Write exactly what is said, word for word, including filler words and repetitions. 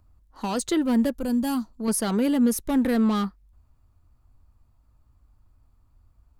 Hostel வந்தப்புறம் தான் உன் சமையல மிஸ் பண்றேன்மா.